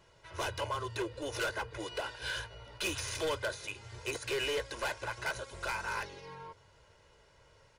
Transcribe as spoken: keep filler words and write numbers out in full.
Vai tomar no teu cu, filha da puta. Que foda-se. Esqueleto vai pra casa do caralho.